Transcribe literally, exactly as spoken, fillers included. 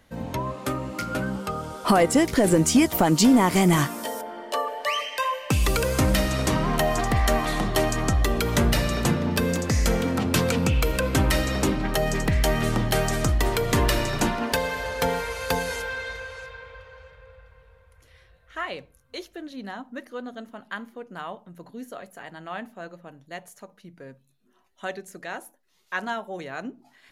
Heute präsentiert von Gina Renner. Hi, ich bin Gina, Mitgründerin von Unfold Now und begrüße euch zu einer neuen Folge von Let's Talk People. Heute zu Gast Anna Rojan.